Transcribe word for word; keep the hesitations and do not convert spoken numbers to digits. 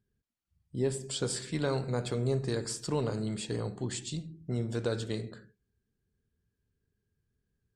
Jest przez chwilę naciągnięty jak struna, nim się ją puści, nim wyda dźwięk.